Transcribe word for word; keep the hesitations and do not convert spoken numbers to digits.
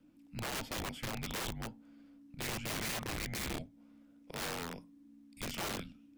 no la salvación del alma, Dios ya había redimido a Israel.